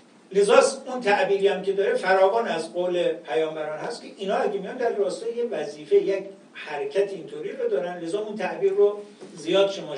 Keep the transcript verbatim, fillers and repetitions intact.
لذاست اون تعبیری هم که داره فراوان از قول پیامبران هست که اینا اگه میان در راستای یه وظیفه، یک حرکت اینطوری رو دارن، لذا اون تعبیر رو زیاد شما